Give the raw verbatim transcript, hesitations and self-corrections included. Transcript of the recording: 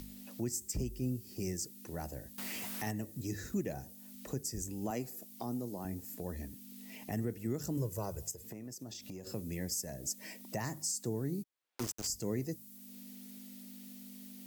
was taking his brother. And Yehuda puts his life on the line for him. And Rabbi Yerucham Levavitz, the famous Mashgiach of Mir, says that story is the story that